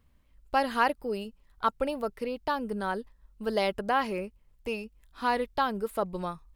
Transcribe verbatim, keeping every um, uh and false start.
ਪਰ ਹਰ ਕੋਈ ਆਪਣੇ ਵੱਖਰੇ ਢੰਗ ਨਾਲ ਵਲ੍ਹੇਟਦਾ ਹੈ, ਤੇ ਹਰ ਢੰਗ ਫੱਬਵਾਂ.